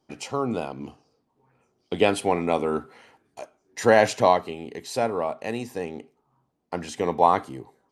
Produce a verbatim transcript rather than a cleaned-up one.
to turn them against one another, trash talking, et cetera, anything, I'm just going to block you.